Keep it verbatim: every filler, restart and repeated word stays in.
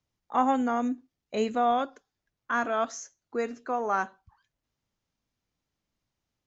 ohonom ei fod aros gwyrdd gola'.